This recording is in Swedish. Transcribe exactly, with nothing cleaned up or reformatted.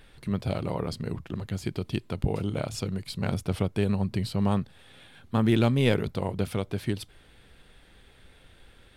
dokumentärlördag som jag gjort, eller man kan sitta och titta på eller läsa hur mycket som helst, därför att det är någonting som man, man vill ha mer utav, därför att det fylls